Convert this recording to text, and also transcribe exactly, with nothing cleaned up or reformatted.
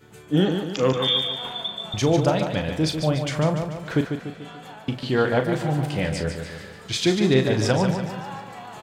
Mm. Oh. Joel Dykman. At this point, Trump could cure every form of cancer, distribute it at his own